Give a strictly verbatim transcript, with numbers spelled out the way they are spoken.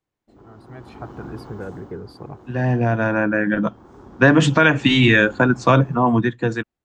انا ما سمعتش حتى الاسم ده قبل كده الصراحه. لا لا لا لا لا يا جدع. ده يا باشا طالع فيه خالد صالح ان هو مدير كازينو.